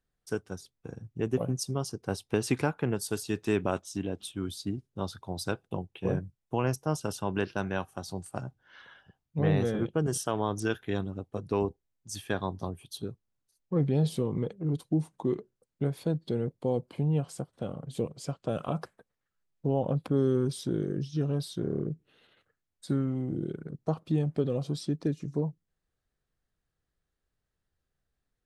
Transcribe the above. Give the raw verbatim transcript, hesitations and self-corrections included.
cet aspect. Il y a Ouais, définitivement cet aspect. C'est clair que notre société est bâtie là-dessus aussi, dans ce concept. Donc, euh, ouais. pour l'instant, ça semble être la meilleure façon de faire. Ouais, Mais ça ne veut mais pas nécessairement dire qu'il n'y en aura pas d'autres différentes dans le futur. oui, bien sûr, mais je trouve que le fait de ne pas punir certains sur certains actes vont un peu se, je dirais, se, se parpiller un peu dans la société, tu vois.